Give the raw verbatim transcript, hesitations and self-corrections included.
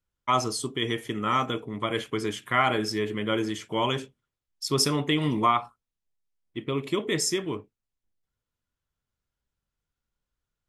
casa super refinada, com várias coisas caras e as melhores escolas, se você não tem um lar. E pelo que eu percebo,